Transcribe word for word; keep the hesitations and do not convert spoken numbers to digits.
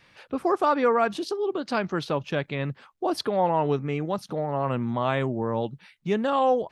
Before Fabio arrives, just a little bit of time for a self check-in. What's going on with me? What's going on in my world? You know,